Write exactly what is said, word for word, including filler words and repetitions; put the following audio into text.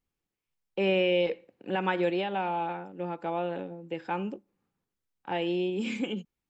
Eh, la mayoría la los acaba dejando ahí